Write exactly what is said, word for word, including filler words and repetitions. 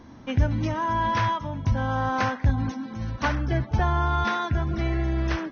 யாவும் தாகம் அந்த தாகம்